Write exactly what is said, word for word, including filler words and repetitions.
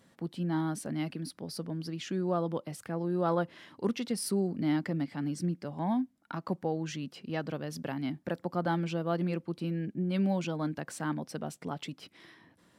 Putina sa nejakým spôsobom zvyšujú alebo eskalujú, ale určite sú nejaké mechanizmy toho, ako použiť jadrové zbrane. Predpokladám, že Vladimír Putin nemôže len tak sám od seba stlačiť